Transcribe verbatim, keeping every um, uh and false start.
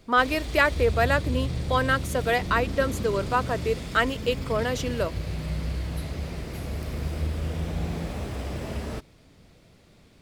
मागीर त्या टेबलाक न्ही पोंदाक सगळे आयटम्स दवरपा खातीर आनी एक खण आशिल्लो.